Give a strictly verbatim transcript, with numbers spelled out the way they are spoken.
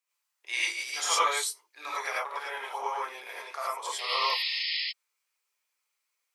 Y, y no solo es lo que te aporta en el juego y en, en el campo, sino